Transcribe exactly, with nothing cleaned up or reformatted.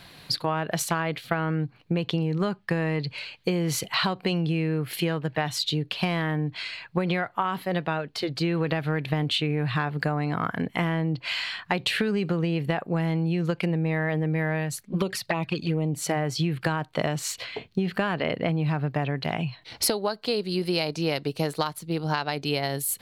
Squat, aside from making you look good, is helping you feel the best you can when you're off and about to do whatever adventure you have going on. And I truly believe that when you look in the mirror and the mirror looks back at you and says, you've got this, you've got it, and you have a better day. So what gave you the idea? Because lots of people have ideas